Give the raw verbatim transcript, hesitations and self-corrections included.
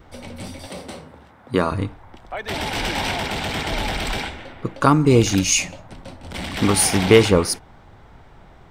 Jaj. Kam bežíš? Bo si běžel.